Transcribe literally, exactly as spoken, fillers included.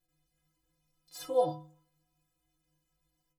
错